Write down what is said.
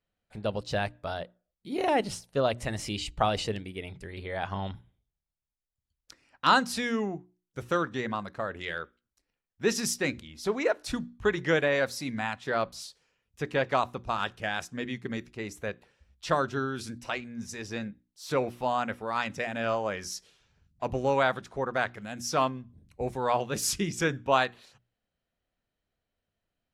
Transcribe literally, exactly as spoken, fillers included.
I can double check, but yeah, I just feel like Tennessee should, probably shouldn't be getting three here at home. On to the third game on the card here. This is stinky. So we have two pretty good A F C matchups to kick off the podcast. Maybe you can make the case that Chargers and Titans isn't so fun if Ryan Tannehill is a below-average quarterback and then some overall this season. But